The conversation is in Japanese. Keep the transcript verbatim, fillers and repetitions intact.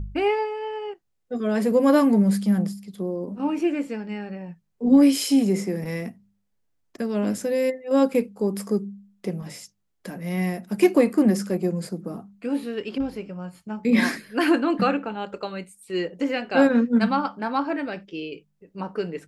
えー、だから私ごま団子も好きなんですけど、美味しいですよね、あれ。美味しいですよね。だからそれは結構作ってましたね。あ、結構行くんですか、業務スーパ行数、いきます、いきます。なんー。いや、か、な、なんかあるかなとか思いつつ、私なんか、うんうん。生、生春巻き巻くんです